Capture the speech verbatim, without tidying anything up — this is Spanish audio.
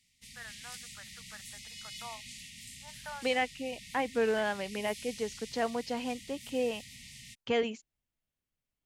pero no, súper, súper tétrico todo. Y Mira entonces, que, ay, perdóname, mira que yo he escuchado mucha gente que, que dice